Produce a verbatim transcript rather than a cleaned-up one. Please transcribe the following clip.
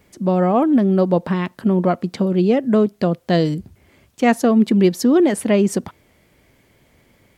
Borough និង Noble Park ក្នុងរដ្ឋ Victoria ដូចតទៅចាសសូមជម្រាបសួរអ្នកស្រីសុ